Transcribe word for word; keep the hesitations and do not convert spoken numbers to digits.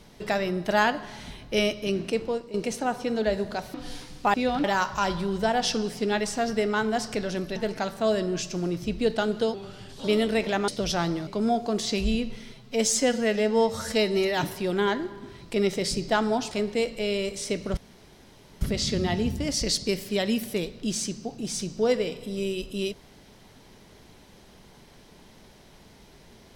de entrar eh, en, qué, en qué estaba haciendo la educación para ayudar a solucionar esas demandas que los empresarios del calzado de nuestro municipio tanto vienen reclamando estos años. Cómo conseguir ese relevo generacional que necesitamos, gente eh, se profesionalice, se especialice y si, y si puede y, y